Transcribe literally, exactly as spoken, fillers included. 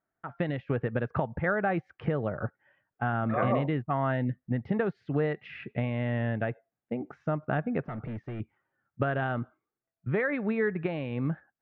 not finished with it, but it's called Paradise Killer. Um, oh. And it is on Nintendo Switch, and I think something. I think it's on P C. But um, very weird game.